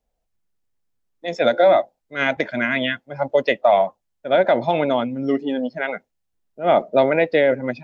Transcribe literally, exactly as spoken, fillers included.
เรียนเสร็จแล้วก็แบบมาตึกคณะอย่างเงี้ยมาทำโปรเจกต์ต่อเสร็จแล้วก็กลับห้องมานอนมันรูทีนมันมีแค่นั้นอ่ะแล้วแบบเราไม่ได้เจอธรรมช